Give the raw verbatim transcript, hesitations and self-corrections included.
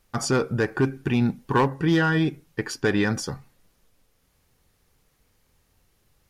decât prin propria-i experiență.